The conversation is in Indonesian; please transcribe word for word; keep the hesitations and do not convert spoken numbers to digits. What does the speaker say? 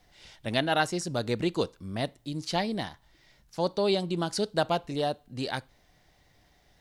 Dengan narasi sebagai berikut, Made in China. Foto yang dimaksud dapat dilihat di akun